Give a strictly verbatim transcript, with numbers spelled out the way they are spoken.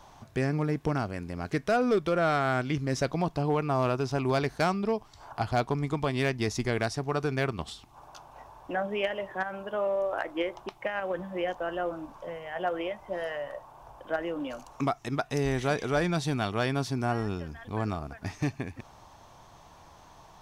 Pedangola y Ponavendema. ¿Qué tal, doctora Liz Mesa? ¿Cómo estás, gobernadora? Te saluda Alejandro, acá con mi compañera Jessica. Gracias por atendernos. Buenos días, Alejandro, a Jessica. Buenos días a toda la, eh, a la audiencia de Radio Unión. Va, va, eh, Radio Nacional, Radio Nacional, Nacional gobernadora.